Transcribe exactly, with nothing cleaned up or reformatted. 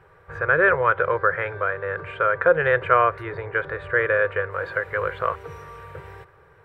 And I didn't want it to overhang by an inch, so I cut an inch off using just a straight edge and my circular saw.